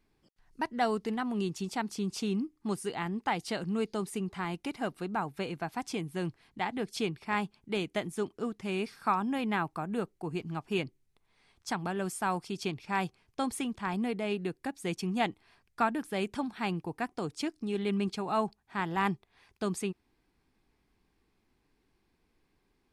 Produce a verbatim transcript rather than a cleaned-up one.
Bắt đầu từ năm một nghìn chín trăm chín mươi chín, một dự án tài trợ nuôi tôm sinh thái kết hợp với bảo vệ và phát triển rừng đã được triển khai để tận dụng ưu thế khó nơi nào có được của huyện Ngọc Hiển. Chẳng bao lâu sau khi triển khai, tôm sinh thái nơi đây được cấp giấy chứng nhận, có được giấy thông hành của các tổ chức như Liên minh châu Âu, Hà Lan. Tôm sinh